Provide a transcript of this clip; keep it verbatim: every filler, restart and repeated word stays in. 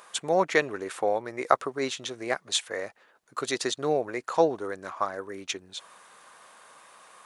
to more generally form in the upper regions of the atmosphere because it is normally colder in the higher regions.